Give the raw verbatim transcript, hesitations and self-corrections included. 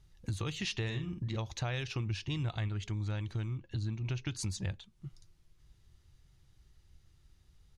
Solche Stellen, die auch Teil schon bestehender Einrichtungen sein können, sind unterstützenswert.